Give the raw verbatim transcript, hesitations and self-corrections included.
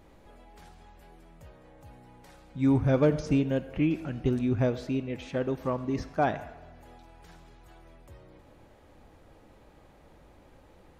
You haven't seen a tree until you have seen its shadow from the sky.